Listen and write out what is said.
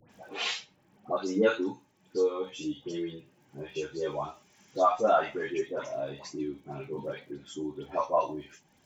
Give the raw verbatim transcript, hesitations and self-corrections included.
I was in year two, so she came in when she was year one. So after I graduated, I still kind of go back to school to help out with